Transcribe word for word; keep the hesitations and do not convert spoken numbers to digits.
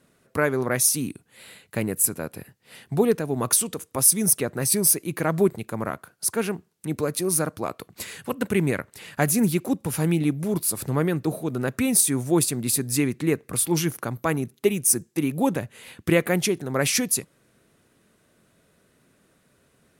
правил в Россию. Конец цитаты. Более того, Максутов по-свински относился и к работникам РАК. Скажем, не платил зарплату. Вот, например, один якут по фамилии Бурцев на момент ухода на пенсию в восемьдесят девять лет, прослужив в компании тридцать три года, при окончательном расчете